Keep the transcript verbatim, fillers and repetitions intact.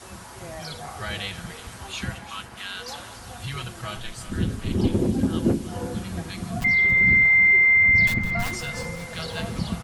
Friday to Church podcast, a few other projects that are in the making, um, including the big process. We've got that going.